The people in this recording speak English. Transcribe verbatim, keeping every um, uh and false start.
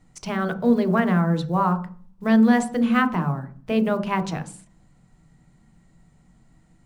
Town only one hour's walk. Run less than half hour. They'd no catch us.